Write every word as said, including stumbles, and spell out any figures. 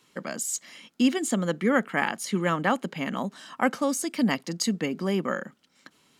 Airbus. Even some of the bureaucrats who round out the panel are closely connected to big labor.